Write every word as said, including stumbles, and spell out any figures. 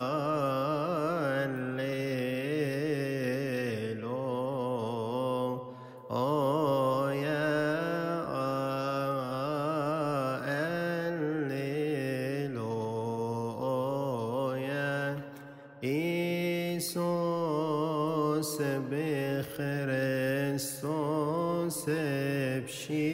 Iisus b'Christos b'Shivto